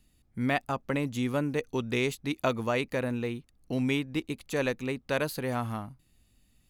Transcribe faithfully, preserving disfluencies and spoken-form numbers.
ਮੈਂ ਆਪਣੇ ਜੀਵਨ ਦੇ ਉਦੇਸ਼ ਦੀ ਅਗਵਾਈ ਕਰਨ ਲਈ ਉਮੀਦ ਦੀ ਇੱਕ ਝਲਕ ਲਈ ਤਰਸ ਰਿਹਾ ਹਾਂ।